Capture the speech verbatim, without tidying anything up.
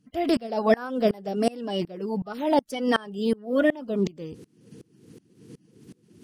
ಕೊಠಡಿಗಳ ಒಳಾಂಗಣದ ಮೇಲ್ಮೈಗಳು ಬಹಳ ಚೆನ್ನಾಗಿ ಓರಣಗೊಂಡಿದೆ.